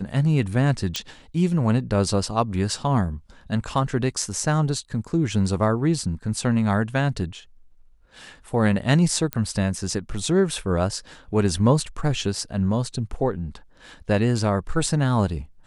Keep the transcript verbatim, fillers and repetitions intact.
any advantage even when it does us obvious harm, and contradicts the soundest conclusions of our reason concerning our advantage. For in any circumstances it preserves for us what is most precious and most important, that is, our personality,